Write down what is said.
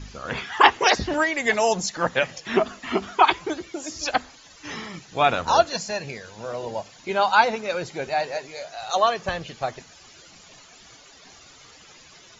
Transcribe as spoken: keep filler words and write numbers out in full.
Sorry. I was reading an old script. Whatever. I'll just sit here for a little while. You know, I think that was good. I, I, a lot of times you talk to